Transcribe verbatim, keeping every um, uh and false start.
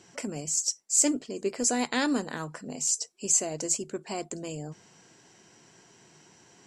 Alchemist, simply because I am an alchemist, he said as he prepared the meal.